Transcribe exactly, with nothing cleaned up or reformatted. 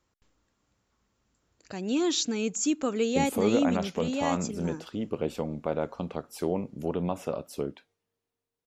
Конечно, идти повлияет на Infolge имя einer spontanen неприятеля. Symmetriebrechung bei der Kontraktion wurde Masse erzeugt.